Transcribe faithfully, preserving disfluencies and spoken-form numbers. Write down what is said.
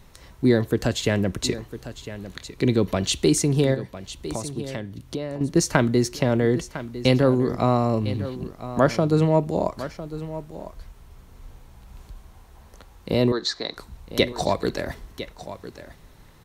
We are in for touchdown number two. For touchdown number two. Gonna go bunch spacing here. Go bunch spacing Possibly here. countered again. Possibly this time it is countered. This time it is and countered. Our um, and our um, Marshawn doesn't want to block. Marshawn doesn't want to block. And we're just gonna get clobbered there. Get clobbered there.